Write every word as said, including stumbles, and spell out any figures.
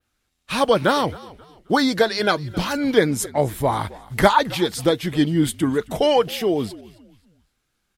How about now, where you got an abundance of uh, gadgets that you can use to record shows?